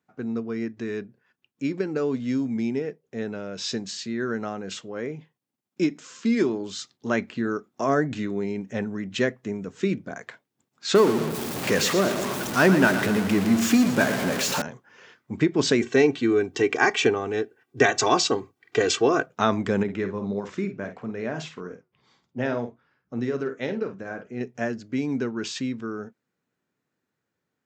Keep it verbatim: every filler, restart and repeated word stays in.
happen the way it did, even though you mean it in a sincere and honest way, it feels like you're arguing and rejecting the feedback. So, guess what? I'm not going to give you feedback next time. When people say thank you and take action on it, that's awesome. Guess what? I'm going to give them more feedback when they ask for it. Now, on the other end of that, it, as being the receiver